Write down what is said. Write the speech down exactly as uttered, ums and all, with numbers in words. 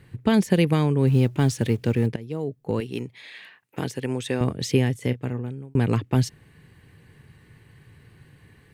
panssarivaunuihin ja panssaritorjuntajoukkoihin. Panssarimuseo sijaitsee Parolan Nummella. Pans-